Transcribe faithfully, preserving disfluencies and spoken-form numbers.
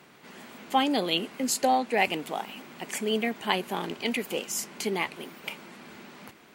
Finally, install Dragonfly, a cleaner Python interface to NatLink.